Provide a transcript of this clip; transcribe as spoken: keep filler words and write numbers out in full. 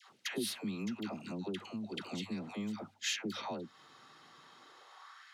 这次民主党能够通过同性恋婚姻法是靠